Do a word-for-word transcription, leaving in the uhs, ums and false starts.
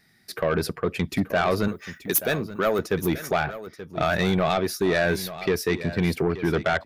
card is approaching two thousand. It's been relatively flat. Uh, and, you know, obviously as P S A continues to work through their back